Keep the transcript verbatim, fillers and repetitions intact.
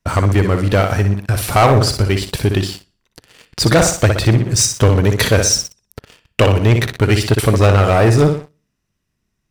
haben wir mal wieder einen Erfahrungsbericht für dich. Zu Gast bei Tim ist Dominik Kress. Dominik berichtet von seiner Reise